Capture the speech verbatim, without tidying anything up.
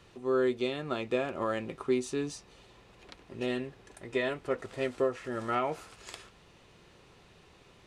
over again like that, or in the creases, and then again put the paintbrush in your mouth